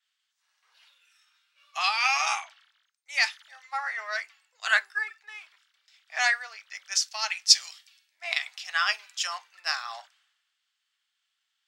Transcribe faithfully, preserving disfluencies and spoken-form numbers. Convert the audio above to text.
Oh! Yeah, you're Mario, right? What a great name. And I really dig this body, too. Man, can I jump now?